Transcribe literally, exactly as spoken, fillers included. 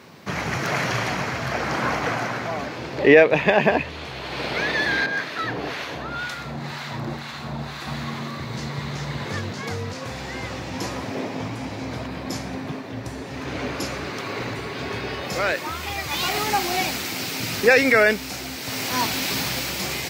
Yep. Right. I thought you were gonna win. Yeah, you can go in. Oh.